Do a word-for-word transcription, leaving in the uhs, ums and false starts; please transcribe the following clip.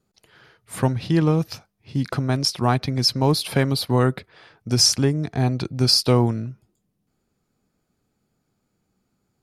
From Healyth he commenced writing his most famous work, "The Sling and the Stone".